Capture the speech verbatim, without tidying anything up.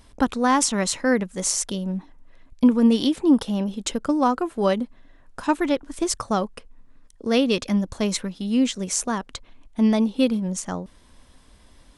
But Lazarus heard of this scheme, and when the evening came he took a log of wood, covered it with his cloak, laid it in the place where he usually slept, and then hid himself.